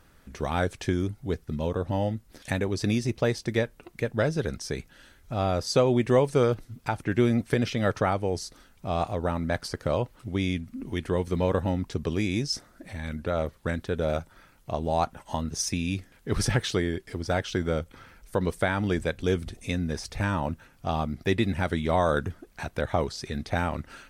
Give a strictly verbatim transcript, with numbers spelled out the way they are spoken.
drive to with the motorhome, and it was an easy place to get get residency. Uh, so we drove the after doing finishing our travels uh, around Mexico. We we drove the motorhome to Belize and uh, rented a a lot on the sea. It was actually it was actually the from a family that lived in this town. Um, they didn't have a yard at their house in town,